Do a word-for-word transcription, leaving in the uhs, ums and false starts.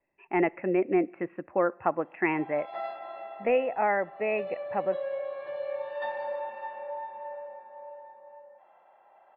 and a commitment to support public transit. They are big public